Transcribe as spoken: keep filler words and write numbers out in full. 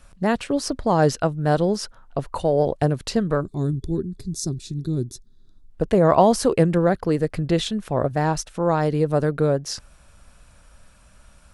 Natural supplies of metals, of coal, and of timber are important consumption goods, but they are also indirectly the condition for a vast variety of other goods.